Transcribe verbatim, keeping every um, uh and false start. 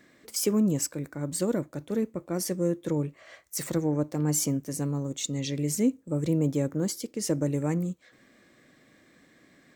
Всего несколько обзоров, которые показывают роль цифрового томосинтеза молочной железы во время диагностики заболеваний